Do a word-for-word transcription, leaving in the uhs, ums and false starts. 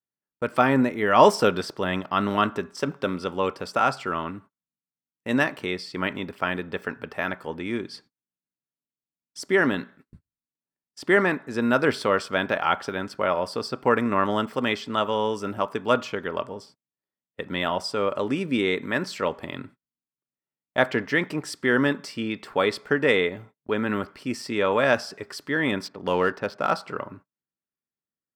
but find that you're also displaying unwanted symptoms of low testosterone, in that case, you might need to find a different botanical to use. Spearmint. Spearmint is another source of antioxidants while also supporting normal inflammation levels and healthy blood sugar levels. It may also alleviate menstrual pain. After drinking spearmint tea twice per day, women with P C O S experienced lower testosterone.